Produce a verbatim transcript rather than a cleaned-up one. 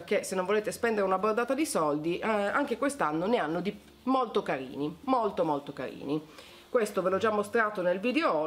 che se non volete spendere una bordata di soldi, eh, anche quest'anno ne hanno di molto carini, molto molto carini. Questo ve l'ho già mostrato nel video